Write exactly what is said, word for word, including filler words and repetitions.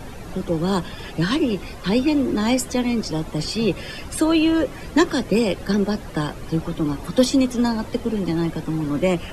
ことはやはり大変ナイスチャレンジだったし、そういう中で頑張ったということが今年につながってくるんじゃないかと思うので、